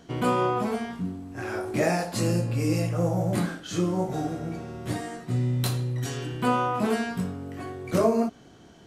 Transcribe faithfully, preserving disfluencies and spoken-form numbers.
I've got to get home soon.